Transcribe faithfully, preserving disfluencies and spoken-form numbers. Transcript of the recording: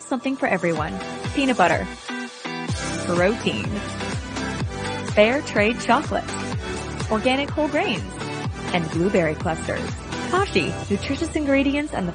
Something for everyone. Peanut butter. Protein. Fair trade chocolate. Organic whole grains. And blueberry clusters. Kashi, nutritious ingredients and the